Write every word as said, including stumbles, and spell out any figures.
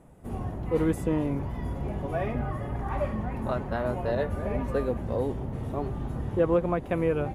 What are we seeing? What, that out there? It's like a boat. Something. Yeah, but look at my camera.